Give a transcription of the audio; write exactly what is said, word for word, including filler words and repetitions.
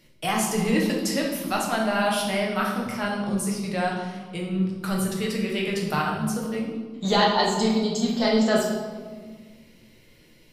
Erste-Hilfe-Tipp, was man da schnell machen kann, um sich wieder in konzentrierte, geregelte Bahnen zu bringen? Ja, also definitiv kenne ich das